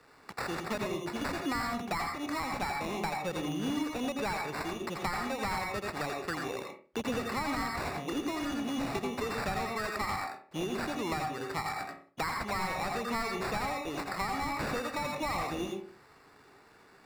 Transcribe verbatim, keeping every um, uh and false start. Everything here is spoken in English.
She's putting peace of mind back in car shopping by putting you in the driver's seat to find the ride that's right for you. Because at CarMax, we believe you shouldn't just settle for a car. You should love your car. That's why every car we sell is CarMax certified quality